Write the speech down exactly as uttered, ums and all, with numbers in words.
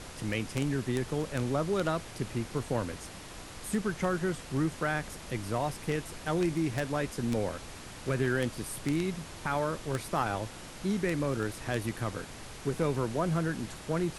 to maintain your vehicle and level it up to peak performance. Superchargers, roof racks, exhaust kits, L E D headlights, and more. Whether you're into speed, power, or style, eBay Motors has you covered. With over one hundred twenty-two